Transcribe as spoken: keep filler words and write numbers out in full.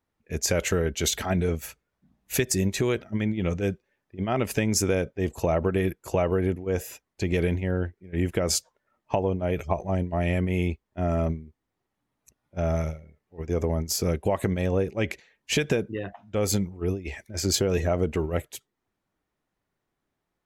et cetera. It just kind of fits into it. I mean, you know, the, the amount of things that they've collaborated collaborated with to get in here, you know, you've got Hollow Knight, Hotline Miami, um, uh, or the other ones, uh, Guacamelee, like shit that yeah. doesn't really necessarily have a direct